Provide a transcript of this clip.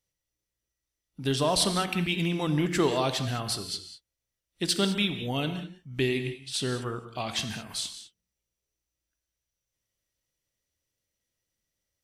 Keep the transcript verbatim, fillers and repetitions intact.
There's also not going to be any more neutral auction houses. It's going to be one big server auction house.